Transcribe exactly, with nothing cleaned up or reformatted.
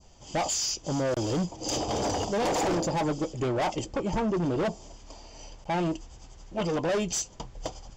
That's a mole in. The next thing to have a do at is put your hand in the middle and wiggle the blades